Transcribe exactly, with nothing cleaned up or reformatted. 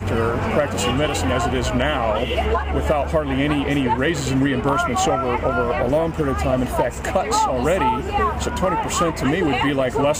Practicing medicine as it is now, without hardly any any raises and reimbursements over over a long period of time, in fact cuts already, so twenty percent to me would be like less